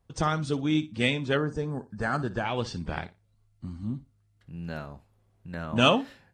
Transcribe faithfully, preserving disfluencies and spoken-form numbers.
times a week, games, everything down to Dallas and back. Mm-hmm. No, no, no.